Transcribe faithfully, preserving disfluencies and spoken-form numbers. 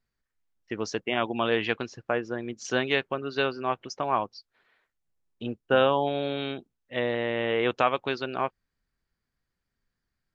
Se você tem alguma alergia quando você faz exame de sangue, é quando os eosinófilos estão altos. Então, é, eu tava com eosinófilos